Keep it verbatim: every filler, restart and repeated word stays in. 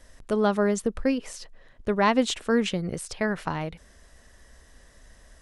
The lover is the priest. The ravaged virgin is terrified.